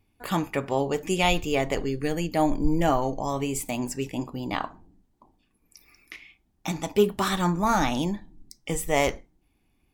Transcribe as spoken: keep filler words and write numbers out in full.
comfortable with the idea that we really don't know all these things we think we know. And the big bottom line is that